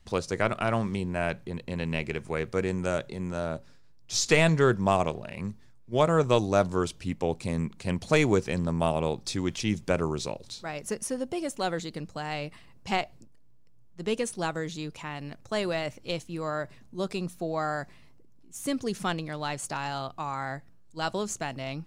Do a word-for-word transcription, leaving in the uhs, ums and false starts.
simplistic. I don't I don't mean that in, in a negative way, but in the in the standard modeling, what are the levers people can can play with in the model to achieve better results? Right. So so the biggest levers you can play pay, the biggest levers you can play with if you're looking for simply funding your lifestyle are level of spending,